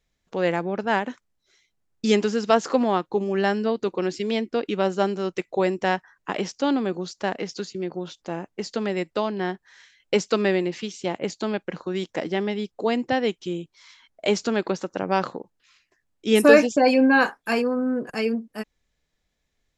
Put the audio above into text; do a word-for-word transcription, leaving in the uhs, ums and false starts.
poder abordar. Y entonces vas como acumulando autoconocimiento y vas dándote cuenta, ah, esto no me gusta, esto sí me gusta, esto me detona, esto me beneficia, esto me perjudica. Ya me di cuenta de que esto me cuesta trabajo. Y Sabes entonces, que hay una, hay un, hay un,